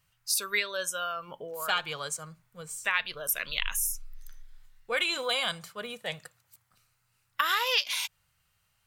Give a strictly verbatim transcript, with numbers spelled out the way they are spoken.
surrealism or... Fabulism was... Fabulism, yes. Where do you land? What do you think? I...